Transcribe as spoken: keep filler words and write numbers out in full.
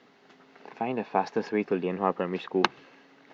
find the fastest way to Lianhua Primary School